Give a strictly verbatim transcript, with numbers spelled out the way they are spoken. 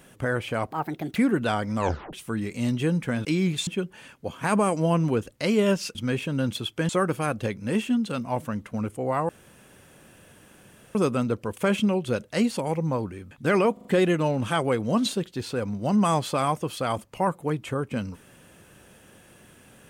Repair shop offering computer diagnostics for your engine, transmission. Well, how about one with A S transmission and suspension certified technicians and offering twenty-four hours? Other than the professionals at Ace Automotive. They're located on Highway one sixty-seven, one mile south of South Parkway Church and